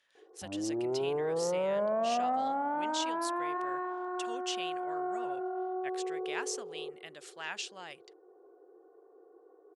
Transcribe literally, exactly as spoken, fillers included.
such as a container of sand, shovel, windshield scraper, tow chain or rope, extra gasoline, and a flashlight.